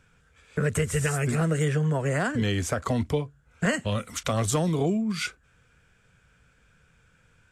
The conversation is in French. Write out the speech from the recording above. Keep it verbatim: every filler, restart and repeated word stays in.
Ouais, t'étais dans la grande région de Montréal. Mais ça compte pas. Hein? Je suis en zone rouge.